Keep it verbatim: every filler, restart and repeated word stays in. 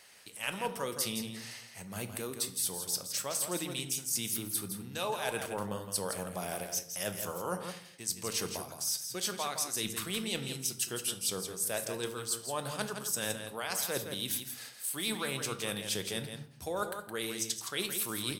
animal protein, and my go-to source of trustworthy meats and seafoods with no added hormones or antibiotics ever is ButcherBox. ButcherBox is a premium meat subscription service that delivers one hundred percent grass-fed beef, free-range organic chicken, pork raised crate-free,